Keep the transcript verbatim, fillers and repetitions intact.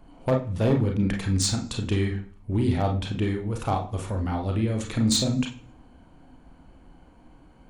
What they wouldn't consent to do, we had to do without the formality of consent.